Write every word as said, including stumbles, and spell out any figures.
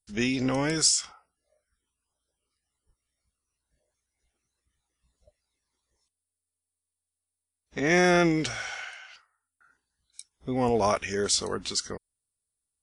V noise. And we want a lot here, so we're just going